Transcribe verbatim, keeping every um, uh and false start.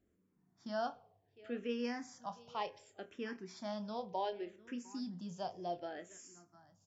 Here, purveyors of pipes appear to share no bond with prissy dessert lovers.